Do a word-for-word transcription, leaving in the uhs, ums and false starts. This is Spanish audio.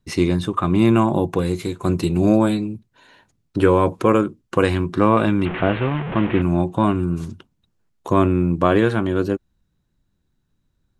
siguen su camino o puede que continúen. Yo, por, por ejemplo, en mi caso, continúo con, con varios amigos del